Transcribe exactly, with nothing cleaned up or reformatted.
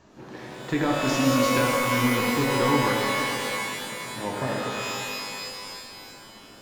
Take off this easy stuff and then we're going to flip it over. Okay.